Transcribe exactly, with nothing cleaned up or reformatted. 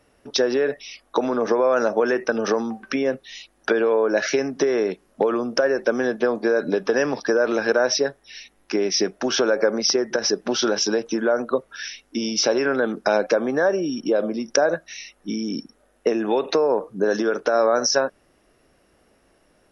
Ayer, cómo nos robaban las boletas, nos rompían, pero la gente voluntaria también le, tengo que dar, le tenemos que dar las gracias, que se puso la camiseta, se puso la celeste y blanco, y salieron a, a caminar y, y a militar, y el voto de La Libertad Avanza.